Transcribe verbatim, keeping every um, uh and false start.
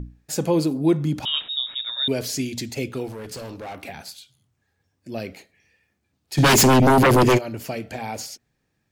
suppose it would be possible for U F C to take over its own broadcast. Like, to basically move everything onto Fight Pass.